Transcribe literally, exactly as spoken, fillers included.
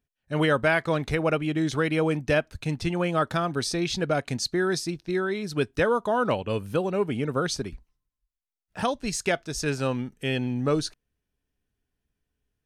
And we are back on K Y W News Radio In Depth, continuing our conversation about conspiracy theories with Derek Arnold of Villanova University. Healthy skepticism in most